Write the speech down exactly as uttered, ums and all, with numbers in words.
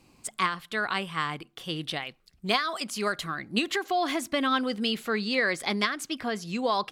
after I had K J. Now it's your turn. Nutrafol has been on with me for years, and that's because you all